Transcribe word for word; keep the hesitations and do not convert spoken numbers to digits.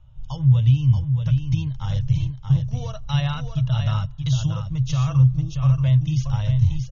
अव्वलीन तक तीन आयतें। रुकू और आयात की तादाद इस सूरत में चार रुकू और पैंतीस आयत हैं।